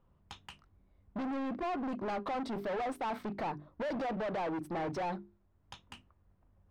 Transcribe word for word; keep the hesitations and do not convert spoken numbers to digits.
Benin Republic na country for West Africa wey get border wit Niger.